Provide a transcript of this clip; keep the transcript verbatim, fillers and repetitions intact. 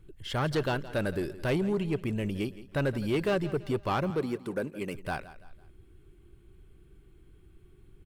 ஷாஜகான் தனது தைமூரிய பின்னணியை தனது ஏகாதிபத்திய பாரம்பரியத்துடன் இணைத்தார்.